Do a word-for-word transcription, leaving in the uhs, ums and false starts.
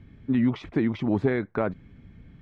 육십 세, 육십오 세까지